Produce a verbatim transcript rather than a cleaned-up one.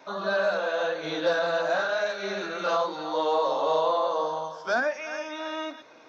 لا إله إلا الله.